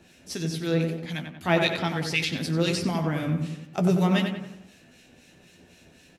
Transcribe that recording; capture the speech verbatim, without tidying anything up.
to this really kind of private conversation. It was a really small room of the woman